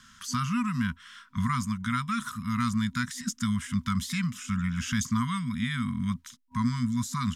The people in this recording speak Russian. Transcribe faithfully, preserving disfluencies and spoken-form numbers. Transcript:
пассажирами в разных городах, разные таксисты, в общем, там семь, что ли, или шесть новелл, и вот, по-моему, в Лос-Анджелесе